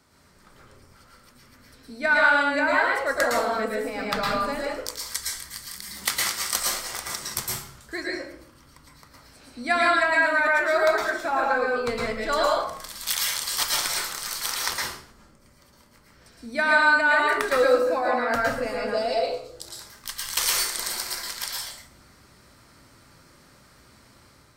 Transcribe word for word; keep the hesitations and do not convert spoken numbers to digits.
Young Guns for Colonel and Missus Ham Johnson. Cruisers. Young Guns Retro for Chicago Ian Mitchell. Young Guns Joe Corner for San Jose.